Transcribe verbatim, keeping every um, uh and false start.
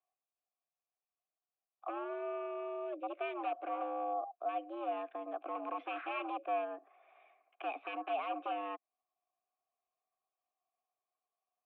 Oh, jadi kayak nggak perlu lagi ya, kayak nggak perlu berusaha gitu, kayak santai aja.